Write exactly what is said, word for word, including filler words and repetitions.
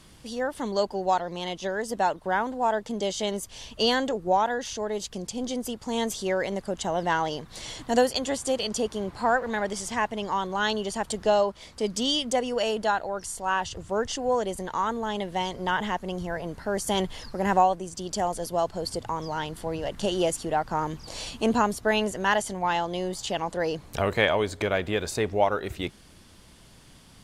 Hear from local water managers about groundwater conditions and water shortage contingency plans here in the Coachella Valley. Now, those interested in taking part, remember this is happening online. You just have to go to D W A dot org slash virtual. It is an online event, not happening here in person. We're going to have all of these details as well posted online for you at K E S Q dot com. In Palm Springs, Madison Weil News, Channel three. Okay, always a good idea to save water if you